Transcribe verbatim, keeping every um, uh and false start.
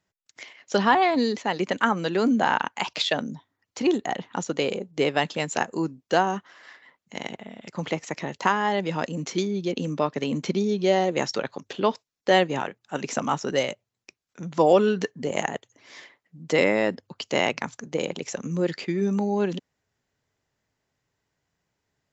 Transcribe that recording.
Så det här är en så här liten annorlunda action-thriller. Alltså det, det är verkligen så här udda, eh, komplexa karaktärer. Vi har intriger, inbakade intriger. Vi har stora komplotter. Vi har liksom, alltså det är våld, det är död och det är ganska, det är liksom mörk humor.